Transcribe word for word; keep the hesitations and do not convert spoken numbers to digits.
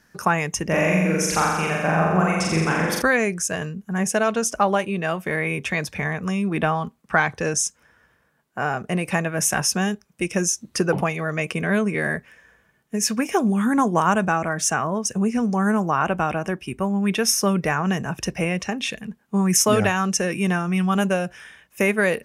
client today who was talking about wanting to do Myers-Briggs. And, and I said, I'll just, I'll let you know very transparently. We don't practice um, any kind of assessment because to the point you were making earlier, is we can learn a lot about ourselves and we can learn a lot about other people when we just slow down enough to pay attention. When we slow yeah. down to, you know, I mean, one of the favorite